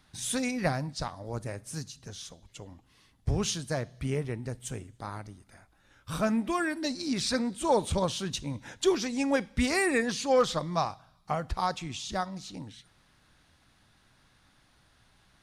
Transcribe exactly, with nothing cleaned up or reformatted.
虽然掌握在自己的手中，不是在别人的嘴巴里的。很多人的一生做错事情，就是因为别人说什么，而他去相信什么。